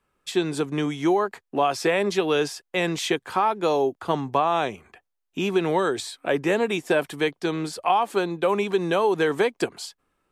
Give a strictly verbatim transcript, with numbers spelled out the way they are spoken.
of New York, Los Angeles, and Chicago combined. Even worse, identity theft victims often don't even know they're victims.